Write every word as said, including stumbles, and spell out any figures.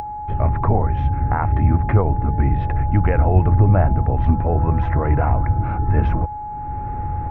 Of course, after you've killed the beast, you get hold of the mandibles and pull them straight out. This way.